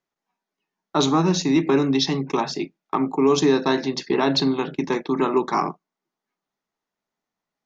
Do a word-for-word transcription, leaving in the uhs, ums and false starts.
Es va decidir per un disseny clàssic, amb colors i detalls inspirats en l'arquitectura local.